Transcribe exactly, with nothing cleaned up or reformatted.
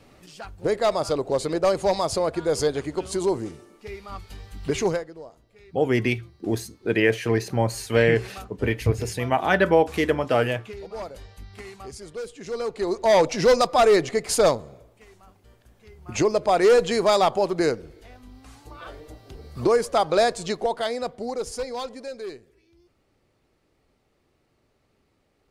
Vem cá, Marcelo Costa, me dá uma informação aqui decente aqui que eu preciso ouvir. Deixa o reggae no ar. Mo vidi, riješili smo sve, pričali sa svima. Ajde, bok, idemo dalje. Vambora. Esses dois tijolos é o quê? Ó, oh, o tijolo da parede, o que que são? O tijolo da parede, vai lá, aponta o dedo. Dois tabletes de cocaína pura sem óleo de dendê.